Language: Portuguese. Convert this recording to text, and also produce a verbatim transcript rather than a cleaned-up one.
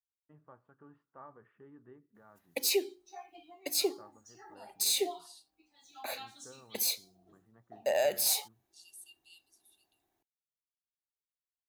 Sim, fácil, só que eu estava cheio de gases. Achoo! Achoo! Estava repleto de gases. Então, assim, imagina aquele silêncio.